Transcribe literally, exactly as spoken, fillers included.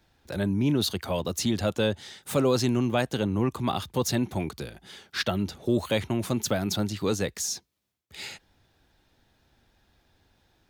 einen Minusrekord erzielt hatte, verlor sie nun weitere null Komma acht Prozentpunkte. Stand Hochrechnung von zweiundzwanzig Uhr sechs.